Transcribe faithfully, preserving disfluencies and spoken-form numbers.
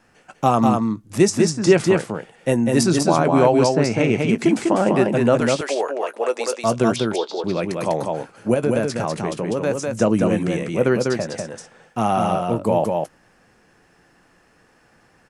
Um, um, this, this is different, different. And, and this, is, this why is why we always, we always say, hey, if you, if you can, can find, find another, another sport, like one of these other, other sports, sports we like, we like to call them, whether, whether that's college baseball, whether that's W N B A, whether it's tennis, uh, or golf,